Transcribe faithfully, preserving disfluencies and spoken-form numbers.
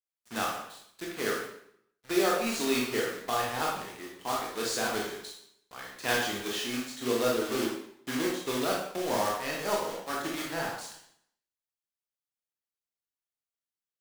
Knives to carry. They are easily carried by half-naked, pocketless savages. By attaching the sheaths to a leather loop, through which the left forearm and elbow are to be passed.